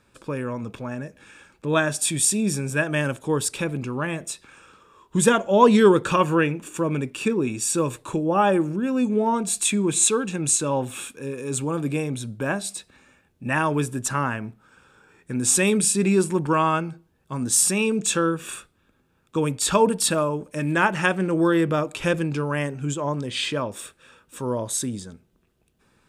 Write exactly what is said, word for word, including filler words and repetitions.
player on the planet. The last two seasons, that man, of course, Kevin Durant, who's out all year recovering from an Achilles. So if Kawhi really wants to assert himself as one of the game's best, now is the time. In the same city as LeBron, on the same turf, going toe-to-toe, and not having to worry about Kevin Durant, who's on the shelf for all season.